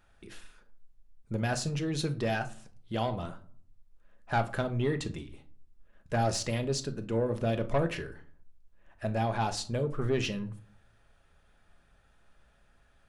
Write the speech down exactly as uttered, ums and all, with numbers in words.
The messengers of death, Yama, have come near to thee. Thou standest at the door of thy departure, and thou hast no provision